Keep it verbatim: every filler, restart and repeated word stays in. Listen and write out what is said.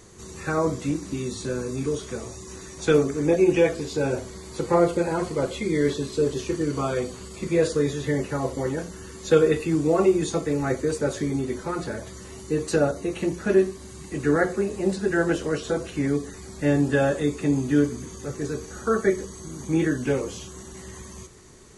how deep these uh, needles go. So the MediInject is a, it's a product that's been out for about two years. It's uh, distributed by P P S Lasers here in California. So if you want to use something like this, that's who you need to contact. It, uh, it can put it directly into the dermis or sub-Q, and uh, it can do it like as a perfect metered dose.